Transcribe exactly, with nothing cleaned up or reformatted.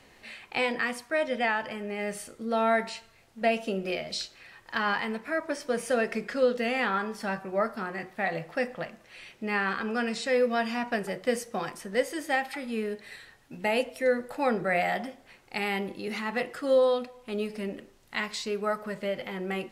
And I spread it out in this large baking dish. Uh, and the purpose was so it could cool down so I could work on it fairly quickly. Now I'm going to show you what happens at this point. So this is after you bake your cornbread and you have it cooled and you can actually work with it and make